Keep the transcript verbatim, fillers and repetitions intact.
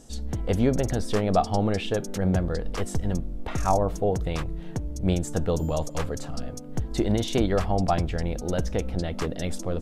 If you've been considering about homeownership, remember, it's a powerful thing, means to build wealth over time. To initiate your home buying journey, let's get connected and explore the